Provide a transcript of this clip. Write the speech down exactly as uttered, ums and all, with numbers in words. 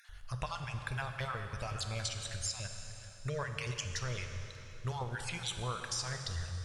A bondman could not marry without his master's consent, nor engage in trade, nor refuse work assigned to him.